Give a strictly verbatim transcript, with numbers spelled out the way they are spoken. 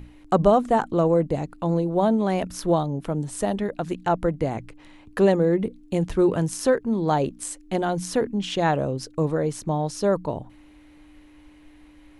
Above that lower deck, only one lamp swung from the center of the upper deck, glimmered and threw uncertain lights and uncertain shadows over a small circle.